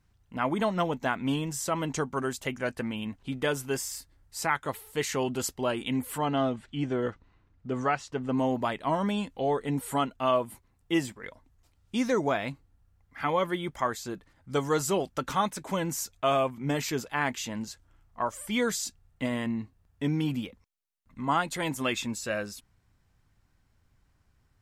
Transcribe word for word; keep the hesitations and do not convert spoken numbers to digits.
Now, we don't know what that means. Some interpreters take that to mean he does this sacrificial display in front of either the rest of the Moabite army or in front of Israel. Either way, however you parse it, the result, the consequence of Mesha's actions are fierce and immediate. My translation says,